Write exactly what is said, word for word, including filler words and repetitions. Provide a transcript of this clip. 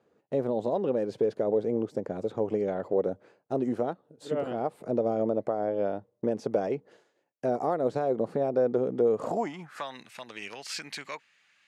Een van onze andere mede Space Cowboys, Inge Loes ten Kaat, is hoogleraar geworden aan de U vA. Super gaaf. En daar waren we met een paar uh, mensen bij. Uh, Arno zei ook nog van ja, de, de, de groei van, van de wereld zit natuurlijk ook